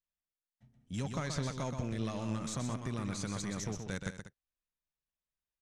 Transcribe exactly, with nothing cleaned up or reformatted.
Jokaisella kaupungilla on sama tilanne sen asian suhteen, että